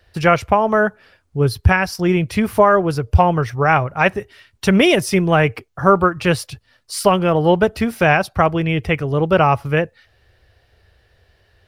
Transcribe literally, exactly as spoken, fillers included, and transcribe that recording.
to Josh Palmer. Was pass leading too far? Was it Palmer's route? I th- To me, it seemed like Herbert just slung it a little bit too fast. Probably need to take a little bit off of it.